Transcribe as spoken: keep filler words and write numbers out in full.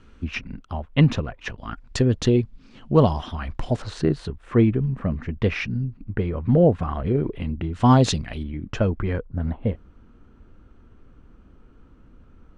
of intellectual activity. Will our hypothesis of freedom from tradition be of more value in devising a utopia than him?